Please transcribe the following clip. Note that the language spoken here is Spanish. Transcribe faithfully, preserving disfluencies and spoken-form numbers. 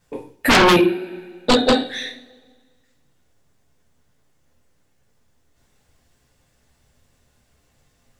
Cami.